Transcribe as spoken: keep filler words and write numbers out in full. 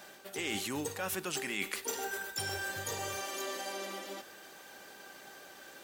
έι γιου κάθετος Greek.